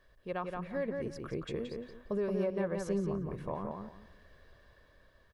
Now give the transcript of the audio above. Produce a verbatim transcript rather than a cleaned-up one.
He had often heard of these creatures, although he had never seen one before.